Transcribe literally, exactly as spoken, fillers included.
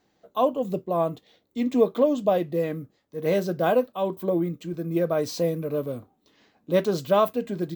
out of the plant into a close-by dam that has a direct outflow into the nearby Sand River. Let us draft it to the